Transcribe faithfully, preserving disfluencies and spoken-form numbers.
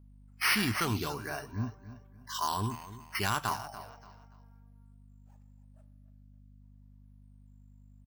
戏赠友人，唐·贾岛。